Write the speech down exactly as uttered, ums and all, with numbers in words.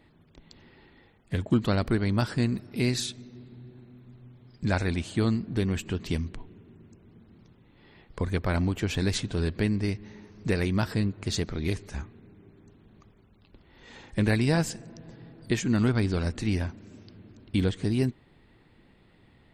El culto a la propia imagen es la religión de nuestro tiempo, porque para muchos el éxito depende de la imagen que se proyecta. En realidad es una nueva idolatría, y los creyentes